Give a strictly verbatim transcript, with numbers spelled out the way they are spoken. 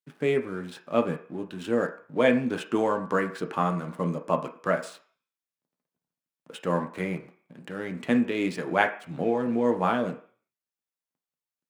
The favors of it will desert when the storm breaks upon them from the public press. The storm came, and during ten days it waxed more and more violent.